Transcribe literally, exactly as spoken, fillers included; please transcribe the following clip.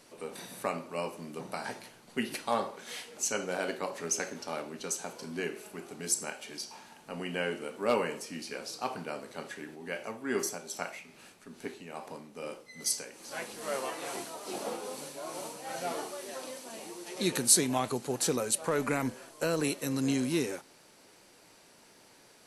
the front rather than the back. We can't send the helicopter a second time, we just have to live with the mismatches. And we know that railway enthusiasts up and down the country will get a real satisfaction from picking up on the mistakes. Thank you very much. You can see Michael Portillo's programme early in the new year.